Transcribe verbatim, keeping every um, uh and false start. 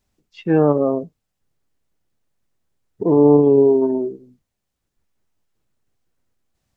अच्छा। ओ।